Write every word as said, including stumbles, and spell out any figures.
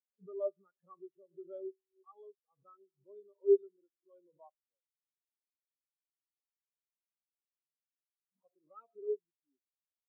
the last Kaddish of the Welt, alles adank boine oile mit der kleine Wasser. Hat er water aufgeführt.